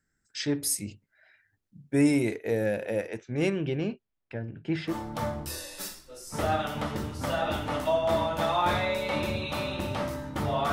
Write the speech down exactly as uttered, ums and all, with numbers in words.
شيبسي ب اتنين جنيه، كان كيس شيبسي